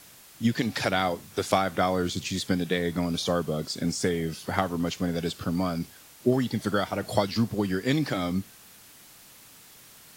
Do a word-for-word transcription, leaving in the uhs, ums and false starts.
you can cut out the five dollars that you spend a day going to Starbucks and save however much money that is per month, or you can figure out how to quadruple your income